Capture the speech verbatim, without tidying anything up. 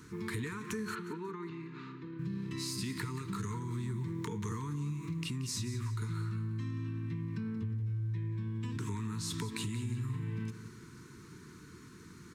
клятих ворогів стікала кров'ю по броні кінцівках, двона спокійно